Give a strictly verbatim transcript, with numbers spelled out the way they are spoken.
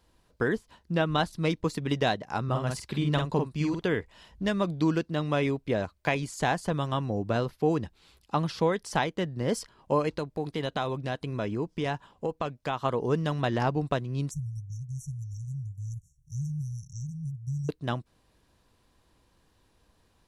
Perth na mas may posibilidad ang mga screen ng computer na magdulot ng myopia kaysa sa mga mobile phone. Ang short-sightedness o ito pong tinatawag nating myopia o pagkakaroon ng malabong paningin ng